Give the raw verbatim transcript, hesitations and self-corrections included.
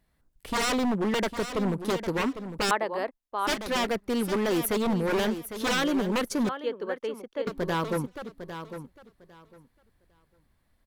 க்யாலின் உள்ளடக்கத்தின் முக்கியத்துவம். பாடகர் செட் ராகத்தில் உள்ள இசையின் மூலம் க்யாலின் உணர்ச்சி முக்கியத்துவத்தை சித்தரிப்பதாகும்.